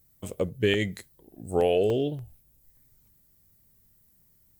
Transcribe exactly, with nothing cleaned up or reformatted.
a big role